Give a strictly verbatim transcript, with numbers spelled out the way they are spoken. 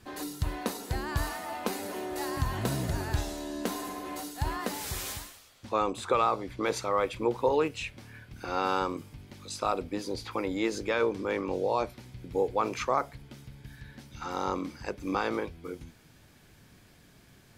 Well, I'm Scott Harvey from S R H Milk Haulage. Um, I started business twenty years ago with me and my wife. We bought one truck. Um, at the moment, we've